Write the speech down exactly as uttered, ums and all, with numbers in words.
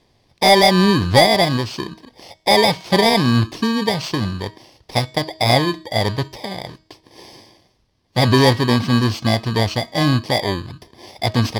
eller nuvarande synder, eller framtida synder, tack att allt är betalt. Jag ber för den som lyssnar till dessa enkla ord, att den ska